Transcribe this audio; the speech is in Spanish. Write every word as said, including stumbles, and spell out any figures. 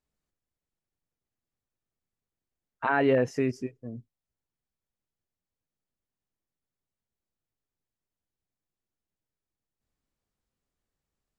Ah, ya, sí, sí, sí.